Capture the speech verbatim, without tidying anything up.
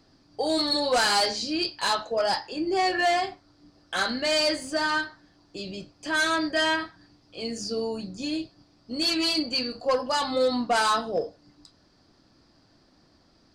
umubaji akora intebe, ameza, ibitanda, inzugi n'ibindi bikorwa mu mbaho.